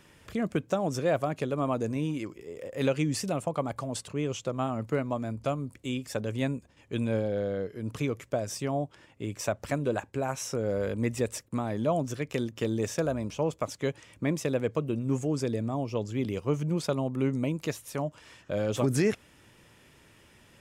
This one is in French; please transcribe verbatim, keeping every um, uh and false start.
pris un peu de temps, on dirait, avant qu'elle, à un moment donné, elle a réussi, dans le fond, comme à construire justement un peu un momentum et que ça devienne une, euh, une préoccupation et que ça prenne de la place euh, médiatiquement. Et là, on dirait qu'elle, qu'elle laissait la même chose parce que même si elle n'avait pas de nouveaux éléments aujourd'hui, elle est revenue au Salon Bleu, même question. Euh, genre... Faut dire